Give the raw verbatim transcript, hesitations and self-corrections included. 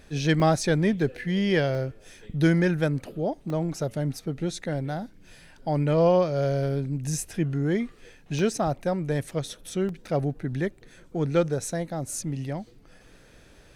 J'ai mentionné depuis euh, deux mille vingt-trois, donc ça fait un petit peu plus qu'un an. On a euh, distribué, juste en termes d'infrastructures et de travaux publics, au-delà de cinquante-six millions.